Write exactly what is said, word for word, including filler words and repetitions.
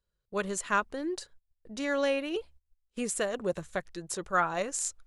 "What has happened, dear lady?" he said with affected surprise.